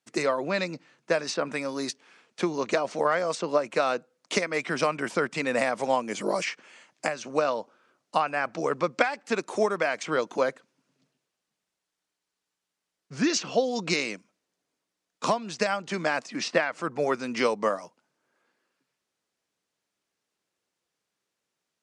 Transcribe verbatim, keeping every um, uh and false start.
if they are winning, that is something at least to look out for. I also like uh, Cam Akers under thirteen and a half along his rush as well on that board. But back to the quarterbacks real quick. This whole game comes down to Matthew Stafford more than Joe Burrow.